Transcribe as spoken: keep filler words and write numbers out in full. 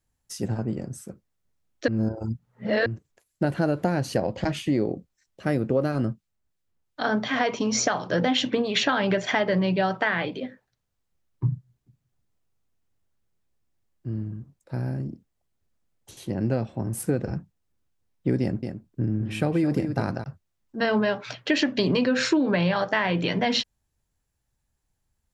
其他的颜色。嗯嗯，那它的大小，它是有它有多大呢？嗯，它还挺小的，但是比你上一个猜的那个要大一点。嗯，它甜的黄色的，有点点，嗯，稍微有点大的。没有没有，就是比那个树莓要大一点，但是